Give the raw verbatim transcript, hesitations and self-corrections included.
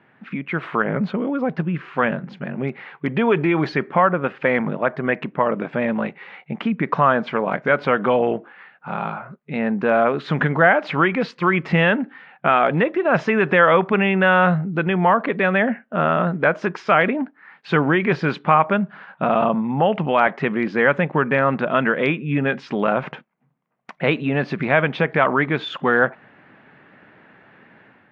future friends. So we always like to be friends, man. We we do a deal. We say part of the family. We like to make you part of the family and keep your clients for life. That's our goal. Uh, and uh, some congrats, Regus three ten. Uh, Nick, did I see that they're opening uh, the new market down there? Uh, that's exciting. So Regus is popping. Uh, multiple activities there. I think we're down to under eight units left. Eight units. If you haven't checked out Regus Square,